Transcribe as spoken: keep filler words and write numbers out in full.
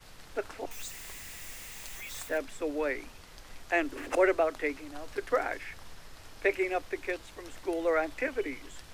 the close three steps away. And what about taking out the trash? Picking up the kids from school or activities?